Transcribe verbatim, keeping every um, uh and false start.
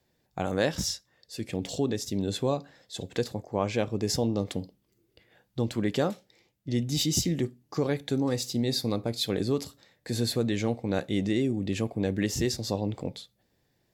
A l'inverse, ceux qui ont trop d'estime de soi seront peut-être encouragés à redescendre d'un ton. Dans tous les cas, il est difficile de correctement estimer son impact sur les autres, que ce soit des gens qu'on a aidés ou des gens qu'on a blessés sans s'en rendre compte.